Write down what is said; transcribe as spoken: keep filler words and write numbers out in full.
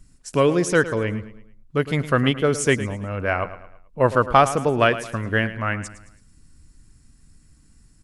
Slowly circling, looking for Miko's signal, no doubt, or for possible lights from Grant Mine's